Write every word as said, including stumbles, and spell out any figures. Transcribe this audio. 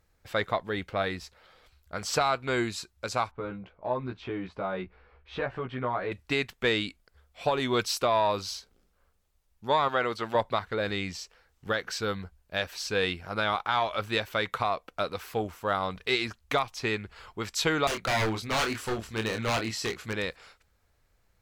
F A Cup replays. And sad news has happened on the Tuesday. Sheffield United did beat Hollywood stars Ryan Reynolds and Rob McElhenney's Wrexham F C, and they are out of the F A Cup at the fourth round. It is gutting, with two late goals, ninety-fourth minute and ninety-sixth minute.